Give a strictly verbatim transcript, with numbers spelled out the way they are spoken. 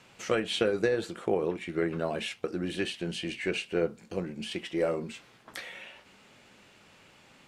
Right, so there's the coil, which is very nice, but the resistance is just uh, one hundred sixty ohms.